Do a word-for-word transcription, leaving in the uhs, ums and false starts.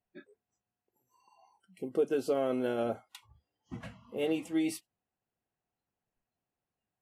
You can put this on uh, any three